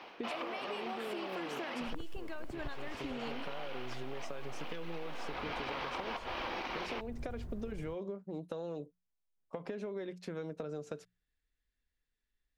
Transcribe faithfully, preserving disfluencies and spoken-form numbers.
And maybe we'll see for certain he can go to another team. Caros de mensagem. Você tem algum outro que você curte usar bastante? Eu sou muito cara tipo do jogo, então qualquer jogo ele que tiver me trazendo satisfação.